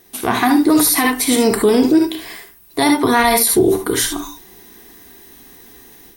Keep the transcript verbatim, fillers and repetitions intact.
aus verhandlungstaktischen Gründen der Preis hochgeschraubt.